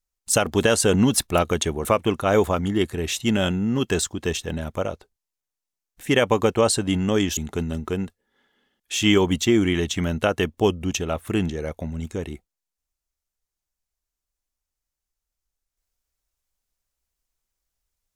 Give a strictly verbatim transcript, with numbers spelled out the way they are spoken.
S-ar putea să nu-ți placă ce vor. Faptul că ai o familie creștină nu te scutește neapărat. Firea păcătoasă din noi din când în când și obiceiurile cimentate pot duce la frângerea comunicării.